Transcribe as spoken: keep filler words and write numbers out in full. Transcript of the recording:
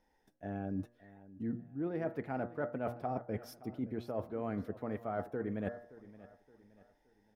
And you really have to kind of prep enough topics to keep yourself going for twenty-five, thirty minutes.